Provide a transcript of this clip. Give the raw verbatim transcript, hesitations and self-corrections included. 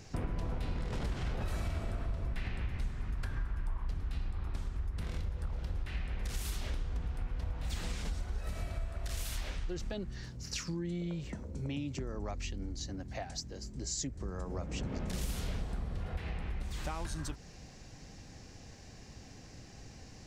There's been three major eruptions in the past, the, the super eruptions. Thousands of